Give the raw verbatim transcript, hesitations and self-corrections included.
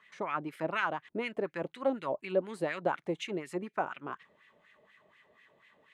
Shoah di Ferrara, mentre per Turandot il Museo d'arte cinese di Parma.